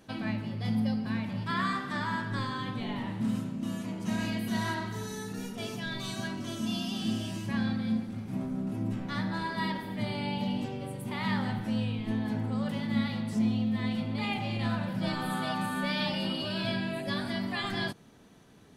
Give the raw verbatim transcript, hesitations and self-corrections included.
Barbie, let's go party. Ah, ah, ah, yeah. Enjoy yourself. Take on it what you need from it. I'm all out of faith. This is how I feel. Cold and I am shamed. Lying naked on the lipstick stains on the front of